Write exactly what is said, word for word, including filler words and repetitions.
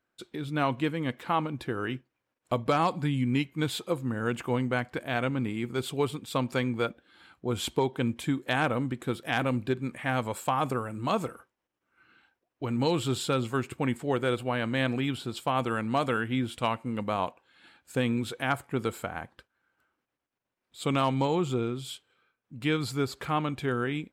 is now giving a commentary about the uniqueness of marriage going back to Adam and Eve. This wasn't something that was spoken to Adam because Adam didn't have a father and mother. When Moses says, verse twenty-four, that is why a man leaves his father and mother, he's talking about things after the fact. So now Moses gives this commentary